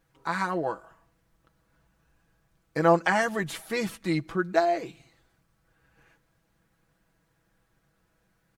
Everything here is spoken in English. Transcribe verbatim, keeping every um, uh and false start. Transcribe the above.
hour. And on average, fifty per day.